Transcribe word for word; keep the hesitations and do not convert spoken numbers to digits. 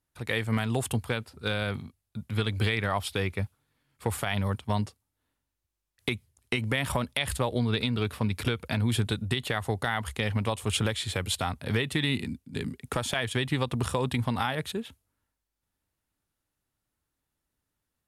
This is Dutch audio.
Even mijn loftrompet uh, wil ik breder afsteken voor Feyenoord. Want ik, ik ben gewoon echt wel onder de indruk van die club en hoe ze het dit jaar voor elkaar hebben gekregen met wat voor selecties hebben staan. Weten jullie, qua cijfers, weten jullie wat de begroting van Ajax is?